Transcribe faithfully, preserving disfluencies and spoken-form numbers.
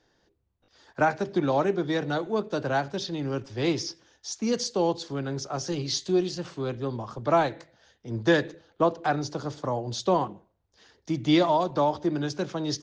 Regter Tulare beweer nou ook dat regters in die Noordwes steeds staatswonings as 'n historiese voordeel mag gebruik, en dit laat ernstige vrae ontstaan. Die D A daag die minister van Justisie